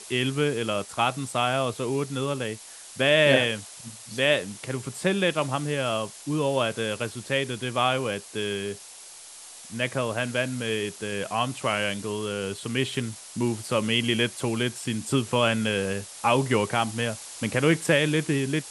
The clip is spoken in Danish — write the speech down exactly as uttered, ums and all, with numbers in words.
elleve eller tretten sejre og så otte nederlag. Hvad, ja. hvad, kan du fortælle lidt om ham her, udover at uh, resultatet, det var jo, at uh, Nakal, han vandt med et uh, arm triangle uh, submission move, som egentlig lidt tog lidt sin tid, for han uh, afgjorde kampen her. Men kan du ikke tage lidt, lidt